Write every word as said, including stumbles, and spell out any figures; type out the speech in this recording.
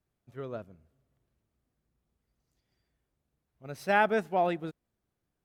through eleven. On a Sabbath, while he was